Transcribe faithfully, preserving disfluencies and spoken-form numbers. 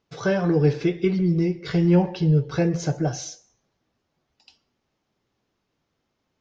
Son frère l'aurait fait éliminer craignant qu'il ne prenne sa place.